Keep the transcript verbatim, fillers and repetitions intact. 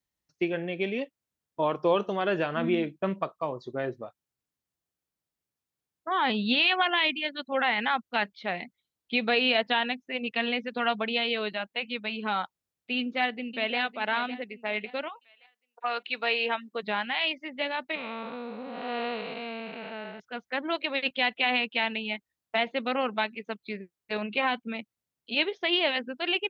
मस्ती करने के लिए और तो और तुम्हारा जाना भी हम्म। एकदम पक्का हो चुका है इस बार। हाँ, ये वाला आइडिया जो थोड़ा है ना आपका अच्छा है, कि भाई अचानक से निकलने से थोड़ा बढ़िया ये हो जाता है कि भाई हाँ, तीन चार दिन पहले आप आराम से डिसाइड करो अ, कि भाई हमको जाना है इस इस जगह पे, डिस्कस कर लो कि भाई क्या क्या है क्या नहीं है, पैसे भरो और बाकी सब चीजें उनके हाथ में। ये भी सही है वैसे तो, लेकिन